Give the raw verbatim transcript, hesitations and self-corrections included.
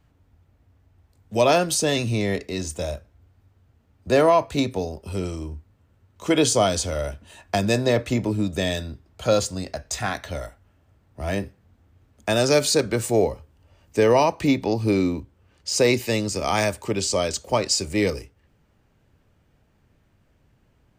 What I am saying here is that there are people who criticize her, and then there are people who then personally attack her, right? And as I've said before, there are people who say things that I have criticized quite severely.